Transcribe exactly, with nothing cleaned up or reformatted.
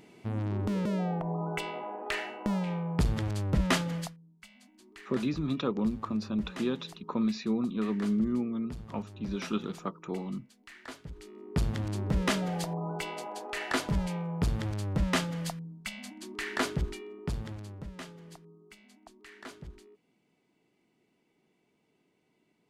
Vor diesem Hintergrund konzentriert die Kommission ihre Bemühungen auf diese Schlüsselfaktoren.